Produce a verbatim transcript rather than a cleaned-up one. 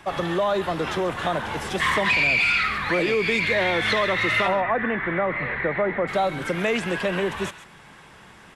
Got them live on the tour of Connacht. It's just something else. Brilliant. Are you a big uh, Saw Doctors fan? Oh, I've been in for now since their very first album. It's amazing they came here to this